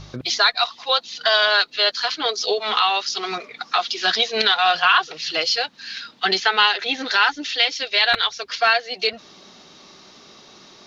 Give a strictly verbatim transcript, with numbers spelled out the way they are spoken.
Ich sage auch kurz, äh, wir treffen uns oben auf so einem, auf dieser riesen äh, Rasenfläche. Und ich sag mal, riesen Rasenfläche wäre dann auch so quasi den